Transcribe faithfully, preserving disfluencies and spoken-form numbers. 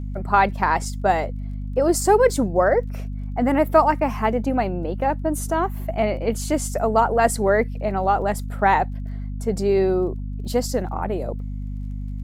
podcast, but it was so much work. And then I felt like I had to do my makeup and stuff. And it's just a lot less work and a lot less prep to do just an audio.